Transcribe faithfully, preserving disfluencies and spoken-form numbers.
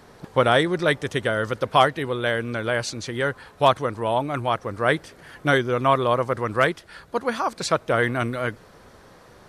What I would like to take out of it, the party will learn their lessons here, what went wrong and what went right. Now, there are not a lot of it went right, but we have to sit down and uh,